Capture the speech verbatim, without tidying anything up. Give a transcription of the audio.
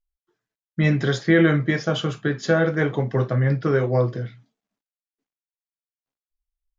Mientras Cielo empieza a sospechar del comportamiento de Walter.